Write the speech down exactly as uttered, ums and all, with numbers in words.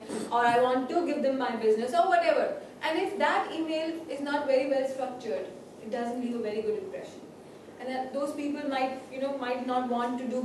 or I want to give them my business or whatever. And if that email is not very well structured, it doesn't leave a very good impression. And those people might, you know, might not want to do